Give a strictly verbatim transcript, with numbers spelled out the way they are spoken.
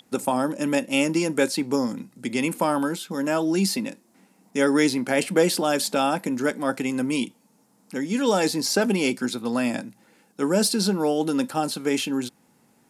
the farm and met Andy and Betsy Boone, beginning farmers who are now leasing it. They are raising pasture-based livestock and direct marketing the meat. They're utilizing seventy acres of the land. The rest is enrolled in the conservation reserve.